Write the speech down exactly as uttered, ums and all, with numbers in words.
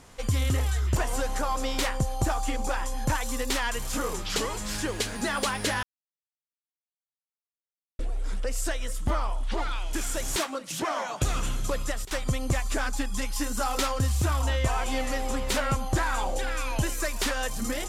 Wrestler call me out, talking about how you deny the truth. Shoot, now I got. They say it's wrong to say someone's wrong, but that statement got contradictions all on its own. They arguments we turn down. This ain't judgment,